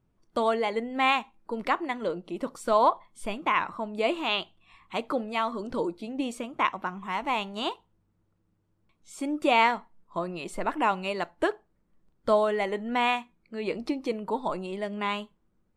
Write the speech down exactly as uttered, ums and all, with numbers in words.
Tôi là Linh Ma, cung cấp năng lượng kỹ thuật số, sáng tạo không giới hạn. Hãy cùng nhau hưởng thụ chuyến đi sáng tạo văn hóa vàng nhé! Xin chào, hội nghị sẽ bắt đầu ngay lập tức. Tôi là Linh Ma, người dẫn chương trình của hội nghị lần này.